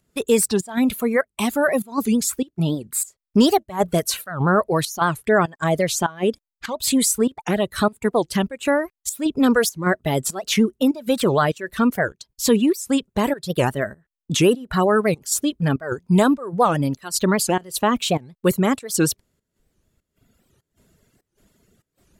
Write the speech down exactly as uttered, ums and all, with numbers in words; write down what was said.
is designed for your ever-evolving sleep needs. Need a bed that's firmer or softer on either side? Helps you sleep at a comfortable temperature? Sleep Number Smart Beds let you individualize your comfort, so you sleep better together. J D Power ranks Sleep Number number one in customer satisfaction with mattresses.